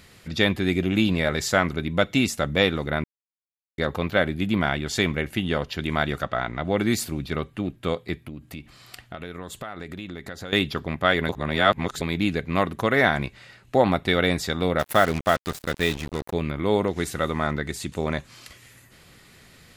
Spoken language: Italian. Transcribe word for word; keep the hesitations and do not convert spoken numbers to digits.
Il dirigente dei grillini è Alessandro Di Battista, bello, grande, che al contrario di Di Maio sembra il figlioccio di Mario Capanna, vuole distruggere tutto e tutti. Alle loro spalle Grillo e Casaleggio compaiono con gli come i leader nordcoreani. Può Matteo Renzi allora fare un patto strategico con loro? Questa è la domanda che si pone